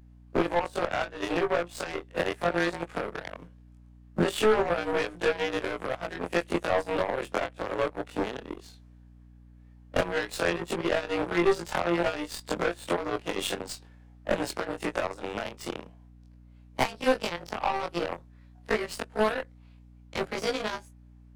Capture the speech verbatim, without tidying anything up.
We've also added a new website and a fundraising program. This year alone, we have donated over one hundred fifty thousand dollars back to our local communities. And we're excited to be adding Rita's Italian Ice to both store locations in the spring of two thousand nineteen. Thank you again to all of you for your support and presenting us